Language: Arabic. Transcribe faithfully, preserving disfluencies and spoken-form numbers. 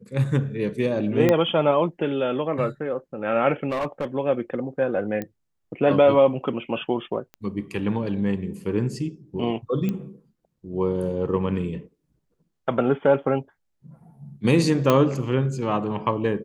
هي فيها ليه الماني. يا باشا؟ انا قلت اللغه الرئيسيه اصلا، يعني عارف ان اكتر لغه بيتكلموا فيها الالماني. بتلاقي اه الباقي بي- بقى ممكن مش مشهور شويه. ما بيتكلموا الماني وفرنسي امم. وايطالي والرومانيه. طب انا لسه قايل فرنسي. ماشي، انت قلت فرنسي بعد محاولات.